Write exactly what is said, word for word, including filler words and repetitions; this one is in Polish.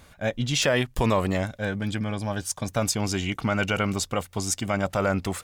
I dzisiaj ponownie będziemy rozmawiać z Konstancją Zyzik, menedżerem do spraw pozyskiwania talentów